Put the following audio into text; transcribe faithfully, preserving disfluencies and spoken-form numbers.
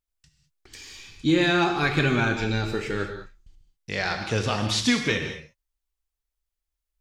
Yeah, I can imagine that for sure. Yeah, because I'm stupid.